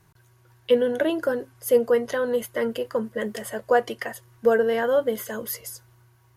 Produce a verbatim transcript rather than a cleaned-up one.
En un rincón se encuentra un estanque con plantas acuáticas, bordeado de sauces.